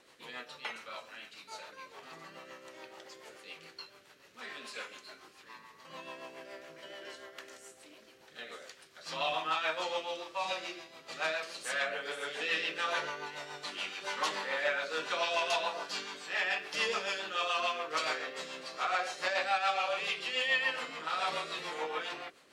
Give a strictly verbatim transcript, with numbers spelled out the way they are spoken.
met in about nineteen seventy-one. That's what I think. Might have been seventy-two or three. Anyway, I saw my old buddy last Saturday night. He was drunk as a dog and feeling alright. I said, howdy Jim, how's it going?